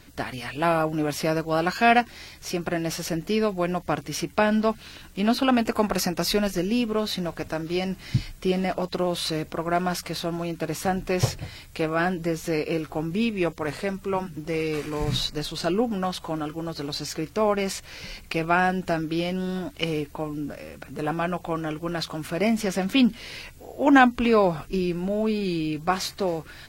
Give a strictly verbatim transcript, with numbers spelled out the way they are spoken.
La Universidad de Guadalajara, siempre en ese sentido, bueno, participando, y no solamente con presentaciones de libros, sino que también tiene otros eh, programas que son muy interesantes, que van desde el convivio, por ejemplo, de los de sus alumnos con algunos de los escritores, que van también eh, con eh, de la mano con algunas conferencias, en fin, un amplio y muy vasto